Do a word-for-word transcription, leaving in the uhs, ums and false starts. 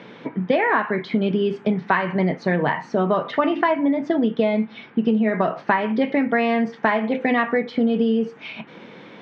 their opportunities in five minutes or less. So about twenty-five minutes a weekend, you can hear about five different brands, five different opportunities.